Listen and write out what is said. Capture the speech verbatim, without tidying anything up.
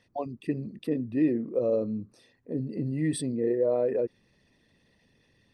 one can can do, um, in in using AI. I